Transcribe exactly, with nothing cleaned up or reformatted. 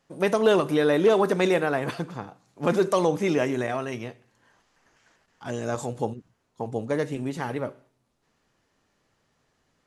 ไม่ต้องเลือกหรอกเรียนอะไรเลือกว่าจะไม่เรียนอะไรมากกว่ามันต้องลงที่เหลืออยู่แล้วอะไรอย่างเงี้ยเออแล้วของผมของผมก็จะทิ้งวิชาที่แบบ